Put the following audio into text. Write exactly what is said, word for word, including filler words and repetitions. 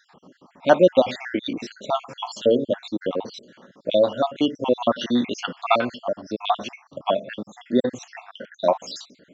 Haberdashery is a type of sewing materials where herpetology is a branch of the logic or amphibian structure cells.